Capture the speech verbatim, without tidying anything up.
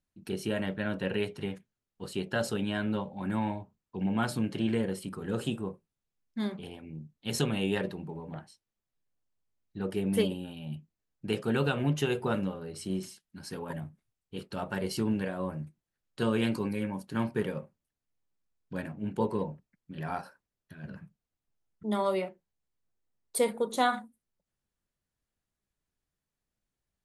que sea en el plano terrestre, o si está soñando o no, como más un thriller psicológico, Mm, eh, eso me divierte un poco más. Lo que sí, me descoloca mucho es cuando decís, no sé, bueno, esto apareció un dragón. Todo bien con Game of Thrones, pero bueno, un poco me la baja, la verdad. no, obvio. Che, escucha,